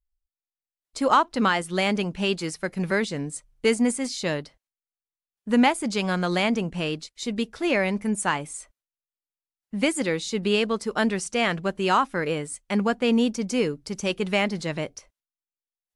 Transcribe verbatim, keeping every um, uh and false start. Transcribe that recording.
To optimize landing pages for conversions, businesses should. The messaging on the landing page should be clear and concise. Visitors should be able to understand what the offer is and what they need to do to take advantage of it.